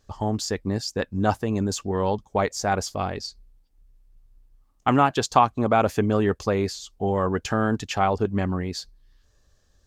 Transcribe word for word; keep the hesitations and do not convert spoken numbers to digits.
homesickness that nothing in this world quite satisfies. I'm not just talking about a familiar place or a return to childhood memories.